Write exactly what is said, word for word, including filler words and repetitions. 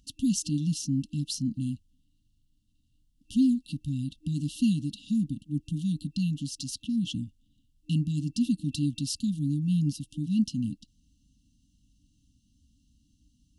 The Prester listened absently. Preoccupied by the fear that Herbert would provoke a dangerous disclosure, and by the difficulty of discovering a means of preventing it.